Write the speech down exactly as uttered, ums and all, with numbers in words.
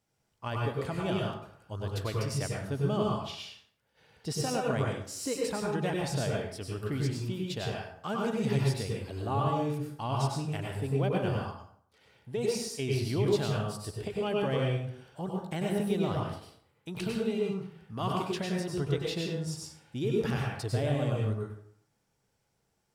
I've got coming up on the twenty-seventh of March. To celebrate six hundred episodes of Recruiting Future, I'm going to be hosting a live Ask Me Anything webinar. This is your chance to pick my brain on anything you like, including market trends and predictions, the impact of A I on recruitment.